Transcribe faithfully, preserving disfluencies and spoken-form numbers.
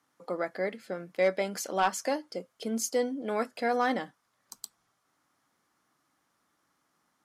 record from Fairbanks, Alaska to Kinston, North Carolina.